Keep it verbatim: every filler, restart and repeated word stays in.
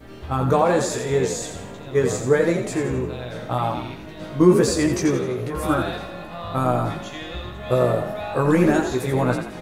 Uh, God is, is, is ready to uh, move us into a different uh, uh, arena, if you want to